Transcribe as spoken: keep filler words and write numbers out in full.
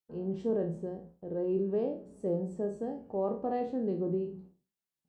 insurance, railway, census, corporation നികുതി,